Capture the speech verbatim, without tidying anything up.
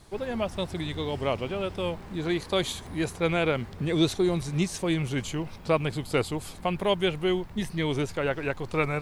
Bo to nie ma sensu nikogo obrażać, ale to jeżeli ktoś jest trenerem, nie uzyskując nic w swoim życiu, żadnych sukcesów, pan Probierz był, nic nie uzyskał jako, jako trener,